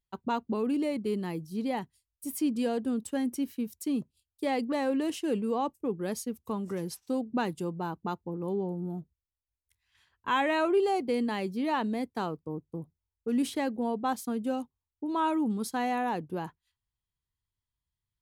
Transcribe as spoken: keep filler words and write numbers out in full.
àpapọ̀ orílẹ̀-èdè Nàìjíríà títí di ọdún twenty fifteen kí ẹgbẹ́ olóṣèlú All Progressives Congress tó gbàjọba àpapọ̀ lọ́wọ́ wọn. Ààrẹ orílẹ̀-èdè Nàìjíríà mẹ́ta ọ̀tọ̀ọ̀tọ̀ Olúṣẹ́gun Ọbásanjọ́, Umaru Musa Yar'Adua